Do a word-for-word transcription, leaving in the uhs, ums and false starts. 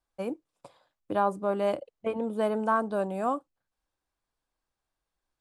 Biraz böyle benim üzerimden dönüyor.